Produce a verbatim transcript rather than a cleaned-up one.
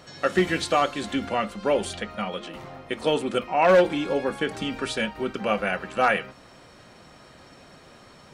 Our featured stock is DuPont Fabros technology. It closed with an R O E over fifteen percent with above average volume.